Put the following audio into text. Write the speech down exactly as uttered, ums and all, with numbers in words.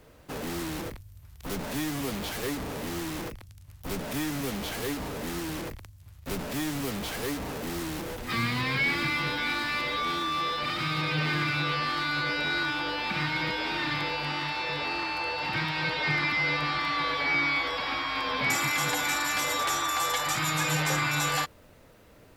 The demons hate you. The demons hate you. The demons hate you.